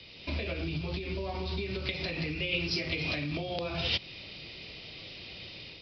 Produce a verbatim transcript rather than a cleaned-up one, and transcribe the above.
pero al mismo tiempo vamos viendo que está en tendencia, que está en moda.